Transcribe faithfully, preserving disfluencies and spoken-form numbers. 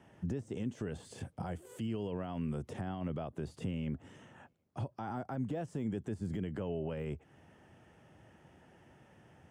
disinterest I feel around the town about this team. I, I'm guessing that this is going to go away